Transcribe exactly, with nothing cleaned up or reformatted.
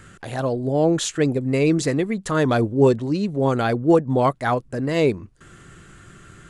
I had a long string of names, and every time I would leave one, I would mark out the name.